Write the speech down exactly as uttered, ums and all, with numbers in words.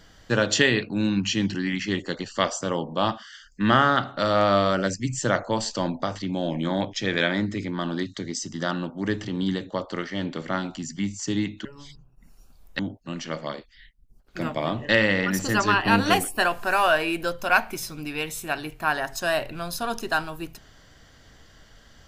Svizzera c'è un centro di ricerca che fa sta roba, ma eh, la Svizzera costa un patrimonio, cioè veramente che mi hanno detto che se ti danno pure tremilaquattrocento franchi svizzeri, tu, tu non ce la fai. Campà? Vabbè. Eh, Ma nel scusa, senso che ma comunque all'estero però i dottorati sono diversi dall'Italia, cioè non solo ti danno vitto